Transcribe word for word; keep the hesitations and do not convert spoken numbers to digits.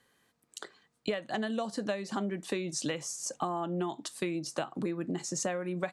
Yeah, and a lot of those one hundred foods lists are not foods that we would necessarily recommend